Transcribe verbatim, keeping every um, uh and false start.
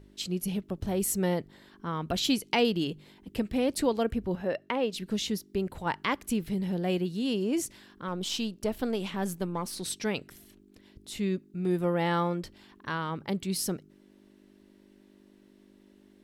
she needs a hip replacement, um, but she's eighty. Compared to a lot of people her age, because she was being quite active in her later years, um, she definitely has the muscle strength to move around um, and do some